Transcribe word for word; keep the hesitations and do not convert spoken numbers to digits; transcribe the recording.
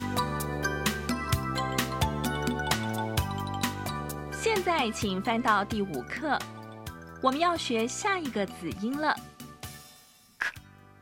现在请翻到第五课，我们要学下一个子音了。